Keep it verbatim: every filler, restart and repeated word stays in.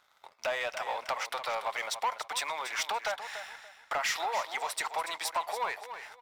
До этого он там что-то во время спорта потянул или что-то. Прошло, его с тех пор не беспокоит.